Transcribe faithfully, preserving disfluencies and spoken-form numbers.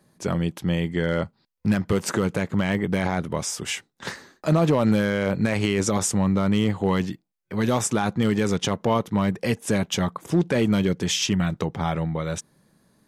amit még nem pöcköltek meg, de hát basszus. Nagyon nehéz azt mondani, hogy vagy azt látni, hogy ez a csapat majd egyszer csak fut egy nagyot, és simán top háromba lesz.